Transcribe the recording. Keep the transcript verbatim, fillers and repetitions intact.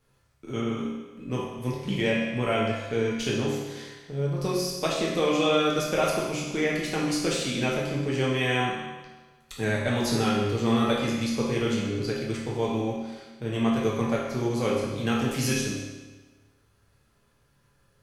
no, wątpliwie moralnych czynów, no to właśnie to, że desperacko poszukuje jakiejś tam bliskości i na takim poziomie emocjonalnym, to, że ona tak jest blisko tej rodziny, z jakiegoś powodu nie ma tego kontaktu z ojcem i na tym fizycznym.